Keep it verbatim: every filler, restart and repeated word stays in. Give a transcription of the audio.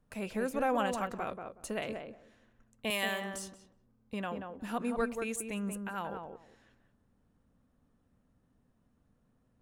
okay, here's, here's what I want to talk about, about today. today. And, and, you know, you know help me help work, work these things, things out. out.